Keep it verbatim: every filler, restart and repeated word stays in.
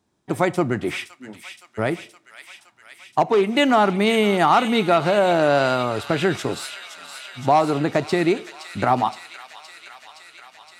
to fight for British, right? அப்போ Indian army ஆர்மிக்காக special shows, father வந்து கச்சேரி, drama.